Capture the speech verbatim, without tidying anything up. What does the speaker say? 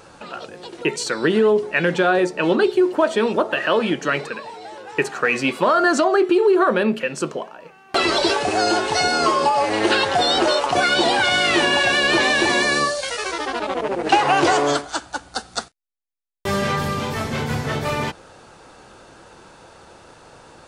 about it. It's surreal, energized, and will make you question what the hell you drank today. It's crazy fun as only Pee Wee Herman can supply.